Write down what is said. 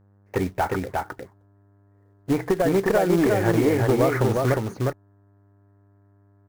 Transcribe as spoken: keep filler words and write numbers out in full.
tri takto. Nech teda nekráľuje hriech vo vašom smrti,